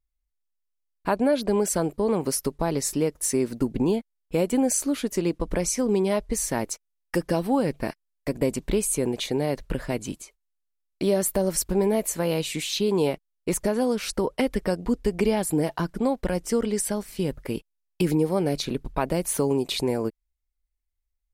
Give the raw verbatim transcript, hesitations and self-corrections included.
Однажды мы с Антоном выступали с лекцией в Дубне, и один из слушателей попросил меня описать, каково это, когда депрессия начинает проходить. Я стала вспоминать свои ощущения и сказала, что это как будто грязное окно протерли салфеткой, и в него начали попадать солнечные лучи.